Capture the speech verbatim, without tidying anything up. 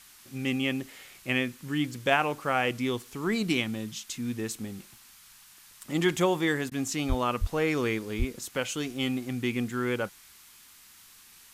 minion, and it reads Battle Cry, deal three damage to this minion. Indrid Tol'vir has been seeing a lot of play lately, especially in Embiggen Druid.